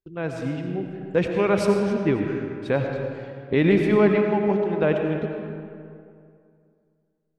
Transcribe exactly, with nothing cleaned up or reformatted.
do nazismo, da exploração dos judeus, certo? Ele viu ali uma oportunidade muito